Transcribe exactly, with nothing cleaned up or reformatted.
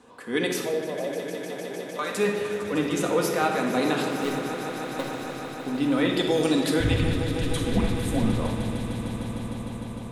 Königshof heute und in dieser Ausgabe an Weihnachten geht es um die neugeborenen Könige, die Thronfolger.